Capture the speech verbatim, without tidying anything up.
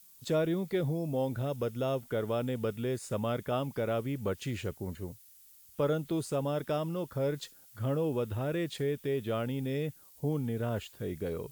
વિચાર્યું કે હું મોંઘા બદલાવ કરવાને બદલે સમારકામ કરાવી બચી શકું છું, પરંતુ સમારકામનો ખર્ચ ઘણો વધારે છે તે જાણીને હું નિરાશ થઈ ગયો.